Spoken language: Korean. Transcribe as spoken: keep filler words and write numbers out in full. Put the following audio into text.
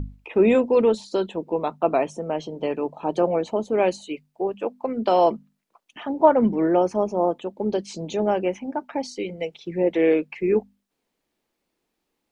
교육으로서 조금 아까 말씀하신 대로 과정을 서술할 수 있고 조금 더 한 걸음 물러서서 조금 더 진중하게 생각할 수 있는 기회를 교육